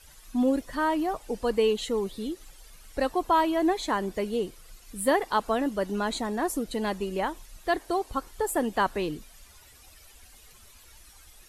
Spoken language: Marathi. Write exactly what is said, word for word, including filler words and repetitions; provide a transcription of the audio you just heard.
मूर्खाय उपदेशो हि प्रकोपाय न शांतये. जर आपण बदमाशांना सूचना दिल्या तर तो फक्त संतापेल.